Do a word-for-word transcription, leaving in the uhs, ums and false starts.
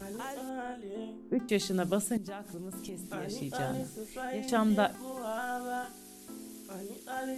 üç yaşına basınca aklımız kesti yaşayacağını. Yaşamda